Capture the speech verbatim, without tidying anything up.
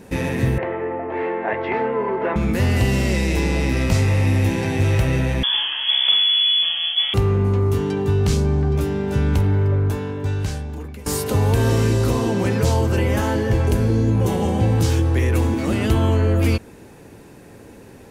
Ayúdame. Porque estoy como el odre al humo, pero no he olvidado.